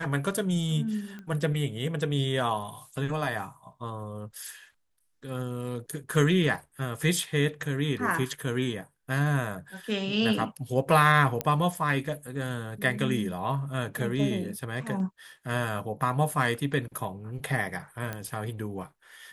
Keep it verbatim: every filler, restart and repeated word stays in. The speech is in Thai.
มันก็จะมีอืมันมจะมีอย่างนี้มันจะมีเออเขาเรียกว่าอะไรอ่ะเออเออเคอรี่อ่ะเออฟิชเฮดเคอรี่หรือค่ะฟิชเคอรี่อ่ะอ่าโอเคนะครับหัวปลาหัวปลาหม้อไฟก็เอออืแกงกะหรี่เหรอมเออเคอรี่แกงกะหรี่ใช่ไหมก็ค่ะอ่าหัวปลาหม้อไฟที่เป็นของแขกอ่ะอ่าชาวฮินดูอ่ะ